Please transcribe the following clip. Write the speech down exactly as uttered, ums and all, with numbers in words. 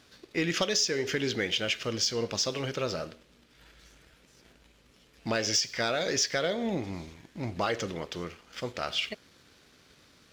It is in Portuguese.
Ele faleceu, infelizmente, né? Acho que faleceu ano passado ou ano retrasado. Mas esse cara, esse cara é um, um baita de um ator. Fantástico.